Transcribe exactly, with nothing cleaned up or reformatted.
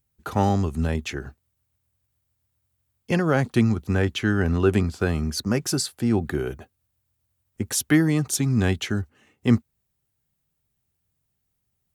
calm of nature. Interacting with nature and living things makes us feel good. Experiencing nature